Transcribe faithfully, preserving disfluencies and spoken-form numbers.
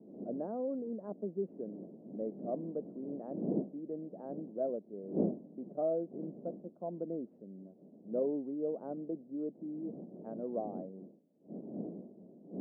A noun in apposition may come between antecedent and relative, because in such a combination no real ambiguity can arise.